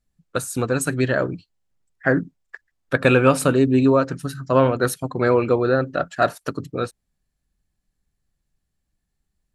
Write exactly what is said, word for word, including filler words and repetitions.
بس مدرسة كبيرة قوي. حلو. فكان اللي بيوصل ايه، بيجي وقت الفسحة طبعا، مدرسة حكومية والجو ده، انت مش عارف انت كنت في مدرسة